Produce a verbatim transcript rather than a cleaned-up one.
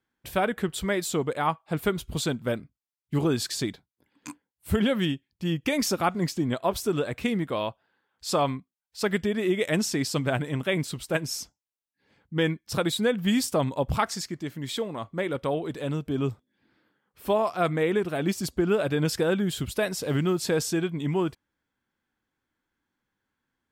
Færdigkøbt tomatsuppe er halvfems procent vand, juridisk set. Følger vi de gængse retningslinjer opstillet af kemikere, som så kan dette ikke anses som værende en ren substans. Men traditionel visdom og praktiske definitioner maler dog et andet billede. For at male et realistisk billede af denne skadelige substans, er vi nødt til at sætte den imod